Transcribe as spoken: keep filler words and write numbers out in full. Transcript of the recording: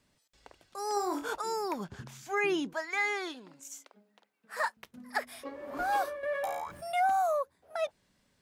Ooh, ooh, free balloons! No! My